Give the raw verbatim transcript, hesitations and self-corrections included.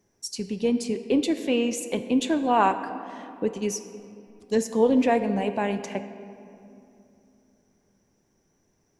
to begin to interface and interlock with these, this Golden Dragon Light Body tech